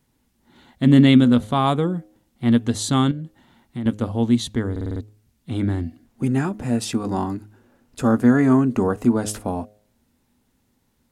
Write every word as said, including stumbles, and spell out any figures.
In the name of the Father, and of the Son, and of the Holy Spirit. Amen. We now pass you along to our very own Dorothy Westfall.